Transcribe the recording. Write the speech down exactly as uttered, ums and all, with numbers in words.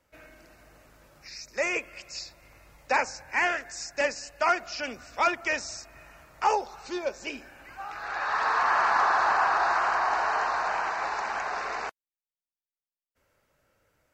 schlägt das Herz des deutschen Volkes auch für Sie.